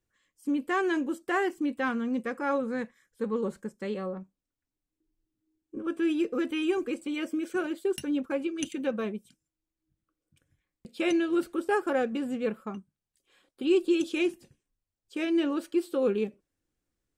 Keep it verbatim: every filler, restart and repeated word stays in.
Сметана, густая сметана, не такая уже, чтобы ложка стояла. Вот в этой емкости я смешала все, что необходимо еще добавить. Чайную ложку сахара без верха. Третья часть чайной ложки соли.